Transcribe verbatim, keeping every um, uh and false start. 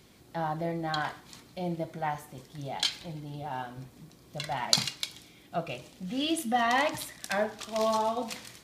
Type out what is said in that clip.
Uh, they're not in the plastic yet, in the, um, the bag. Okay, these bags are called